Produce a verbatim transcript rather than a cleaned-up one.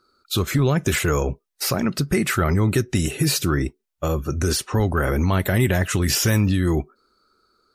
So if you like the show, sign up to Patreon. You'll get the history of this program. And Mike, I need to actually send you